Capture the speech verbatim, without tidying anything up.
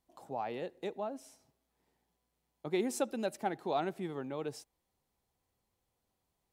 quiet it was. Okay, here's something that's kind of cool. I don't know if you've ever noticed